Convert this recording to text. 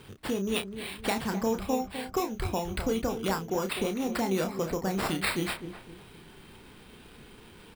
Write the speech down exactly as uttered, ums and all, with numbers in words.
见面，加强沟通，共同推动两国全面战略合作关系持续。